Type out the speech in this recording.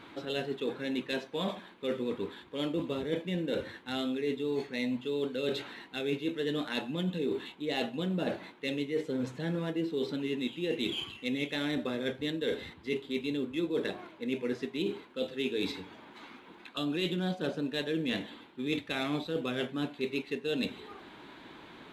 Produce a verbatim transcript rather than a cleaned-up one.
મસાલા છે ચોખાની નિકાસ પણ કરતું હતું, પરંતુ ભારતની અંદર આ અંગ્રેજો, ફ્રેન્ચો, ડચ આવી જે પ્રજાનું આગમન થયું એ આગમન બાદ તેમની જે સંસ્થાનવાદી શોષણની જે નીતિ હતી એને કારણે ભારતની અંદર જે ખેતીના ઉદ્યોગો હતા એની પરિસ્થિતિ કથળી ગઈ છે. અંગ્રેજોના શાસનકાળ દરમિયાન વિવિધ કારણોસર ભારતમાં ખેતી ક્ષેત્રને